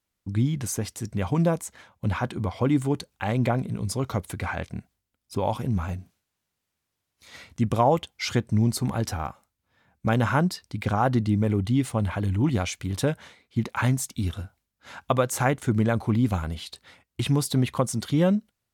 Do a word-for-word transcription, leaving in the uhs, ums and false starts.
des sechzehnten Jahrhunderts und hat über Hollywood Eingang in unsere Köpfe gehalten. So auch in meinen. Die Braut schritt nun zum Altar. Meine Hand, die gerade die Melodie von Halleluja spielte, hielt einst ihre. Aber Zeit für Melancholie war nicht. Ich musste mich konzentrieren